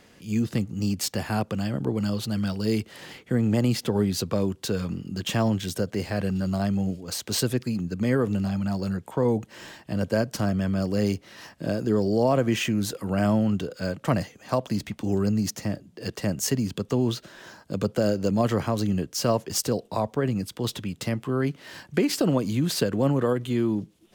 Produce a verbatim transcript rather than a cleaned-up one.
you think needs to happen? I remember when I was in M L A hearing many stories about um, the challenges that they had in Nanaimo, specifically the mayor of Nanaimo now, Leonard Krogh, and at that time M L A. Uh, there were a lot of issues around uh, trying to help these people who are in these tent, uh, tent cities, but those uh, but the, the modular housing unit itself is still operating. It's supposed to be temporary. Based on what you said, one would argue